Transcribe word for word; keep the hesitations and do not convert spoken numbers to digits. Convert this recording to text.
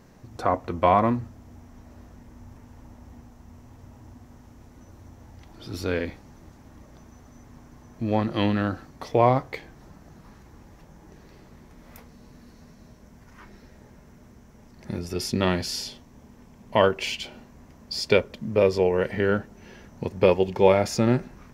top to bottom. This is a one owner clock. Is this nice arched stepped bezel right here with beveled glass in it.